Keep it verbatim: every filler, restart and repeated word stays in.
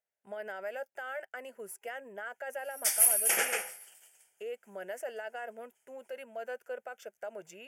मनावेलो ताण आनी हुस्क्यान नाका जाला म्हाका म्हाजो दीस. एक मनसल्लागार म्हूण तूं तरी मदत करपाक शकता म्हजी?